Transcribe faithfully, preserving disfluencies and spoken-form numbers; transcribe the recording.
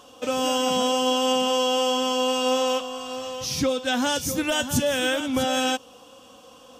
شده حسرت من